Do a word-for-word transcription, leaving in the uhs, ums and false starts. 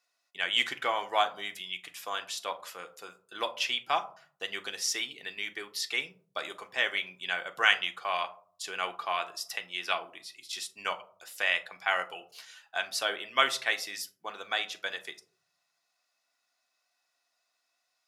You know, you could go on Rightmove and you could find stock for, for a lot cheaper than you're going to see in a new build scheme. But you're comparing, you know, a brand new car to an old car that's ten years old. It's, it's just not a fair comparable. Um, so in most cases, one of the major benefits